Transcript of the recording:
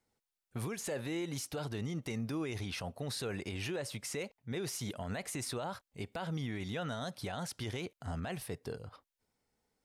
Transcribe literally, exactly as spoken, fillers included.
Vous le savez, l'histoire de Nintendo est riche en consoles et jeux à succès, mais aussi en accessoires, et parmi eux il y en a un qui a inspiré un malfaiteur.